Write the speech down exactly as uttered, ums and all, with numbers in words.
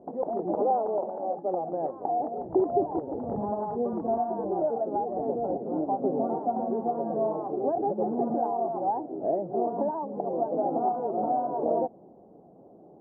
Bravo per la merda. Guarda sempre Claudio, eh? Eh? Claudio quando